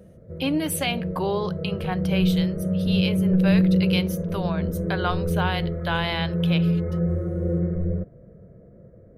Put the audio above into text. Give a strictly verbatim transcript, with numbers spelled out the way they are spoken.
In the Saint Gall incantations, he is invoked against thorns alongside Dian Cecht.